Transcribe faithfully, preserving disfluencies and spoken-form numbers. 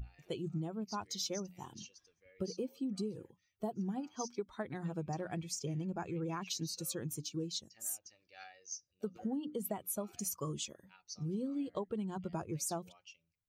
that you've never thought to share with them. But if you do, that might help your partner have a better understanding about your reactions to certain situations. The point is that self-disclosure, really opening up about yourself